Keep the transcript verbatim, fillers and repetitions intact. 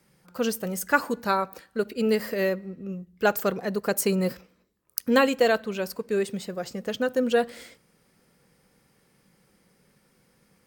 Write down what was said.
korzystanie z Kahota lub innych platform edukacyjnych. Na literaturze skupiłyśmy się właśnie też na tym, że